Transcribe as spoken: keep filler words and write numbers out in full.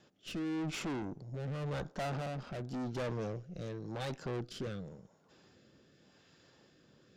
Zhu Xu, Mohamed Taha Haji Jamil and Michael Chiang.